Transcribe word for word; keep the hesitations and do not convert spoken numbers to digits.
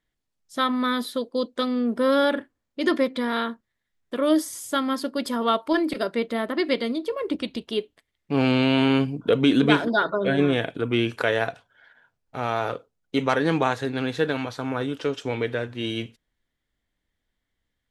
Sama suku Tengger itu beda. Terus sama suku Jawa pun juga beda, tapi bedanya cuma dikit-dikit. Hmm, lebih lebih Nggak, nggak eh, ini banyak. ya, lebih kayak uh, ibaratnya bahasa Indonesia dengan bahasa Melayu cuma cuma beda di